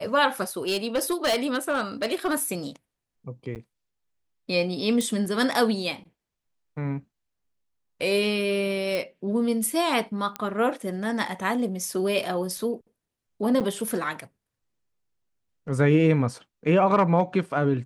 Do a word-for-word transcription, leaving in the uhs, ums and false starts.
بعرف اسوق، يعني بسوق بقالي مثلا بقالي خمس سنين. اوكي. يعني ايه، مش من زمان قوي يعني. امم. إيه، ومن ساعة ما قررت ان انا اتعلم السواقة واسوق وانا بشوف العجب. زي ايه مثلا؟ ايه اغرب موقف قابلته؟